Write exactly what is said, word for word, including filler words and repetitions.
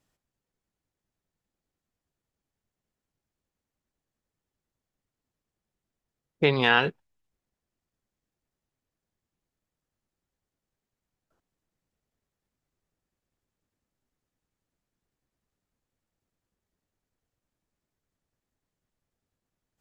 Genial.